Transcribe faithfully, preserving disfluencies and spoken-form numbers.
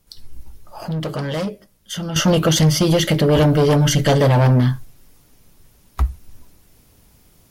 Junto con Late, son los únicos sencillos que tuvieron vídeo musical de la banda.